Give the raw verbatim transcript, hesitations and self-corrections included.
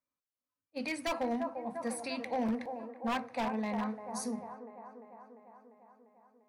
It is the home of the state-owned North Carolina Zoo.